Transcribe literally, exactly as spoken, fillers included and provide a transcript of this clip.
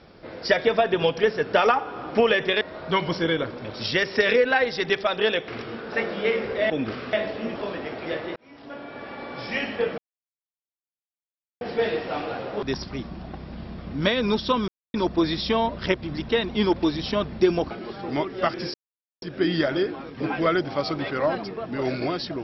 Chacun va démontrer ce talent pour l'intérêt. Donc vous serez là. Je serai là et je défendrai le ce qui est Congo. Nous sommes des créatifs juste pour faire les semblables d'esprit. Mais nous sommes une opposition républicaine, une opposition démocratique. Participer y aller, vous pouvez aller de façon différente, mais au moins sur le